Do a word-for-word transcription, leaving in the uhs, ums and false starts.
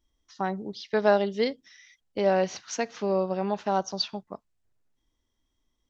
enfin, ou qui peuvent arriver. Et euh, c'est pour ça qu'il faut vraiment faire attention, quoi.